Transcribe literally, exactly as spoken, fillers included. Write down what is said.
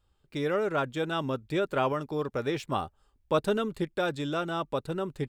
કેરળ રાજ્યના મધ્ય ત્રાવણકોર પ્રદેશમાં પથનમથિટ્ટા જિલ્લાના પથનમથિટ્ટા